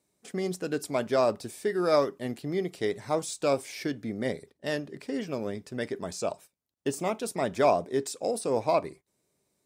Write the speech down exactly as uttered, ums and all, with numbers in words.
which means that it's my job to figure out and communicate how stuff should be made, and occasionally to make it myself. It's not just my job, it's also a hobby.